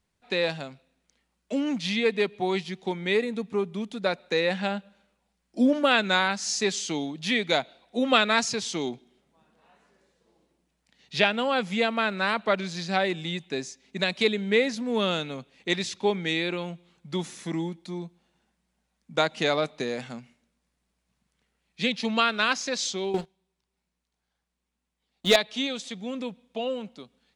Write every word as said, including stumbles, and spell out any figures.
terra. Um dia depois de comerem do produto da terra, o maná cessou. Diga, o maná cessou. Já não havia maná para os israelitas, e naquele mesmo ano eles comeram do fruto daquela terra. Gente, o maná cessou. E aqui o segundo ponto